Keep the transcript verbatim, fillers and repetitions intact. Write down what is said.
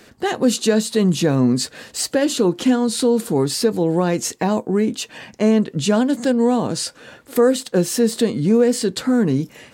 That was Justin Jones, Special Counsel for Civil Rights Outreach, and Jonathan Ross, First Assistant U S Attorney